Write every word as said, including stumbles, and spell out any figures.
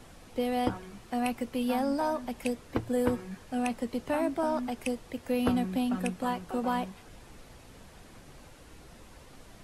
be red, or I could be yellow, I could be blue, or I could be purple, I could be green or pink or black or white.